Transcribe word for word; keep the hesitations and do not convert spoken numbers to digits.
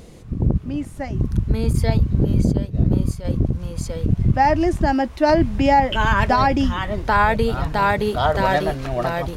Measai. Measai. Measai. Measai. Measai. Bad list number twelve. Beard. Daddy. Daddy. Daddy. Daddy. Daddy.